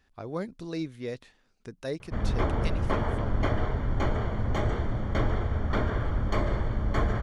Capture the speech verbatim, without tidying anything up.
I won't believe yet that they can take anything from me.